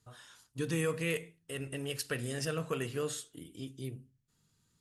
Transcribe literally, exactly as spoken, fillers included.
Yo te digo que en, en mi experiencia en los colegios, y, y-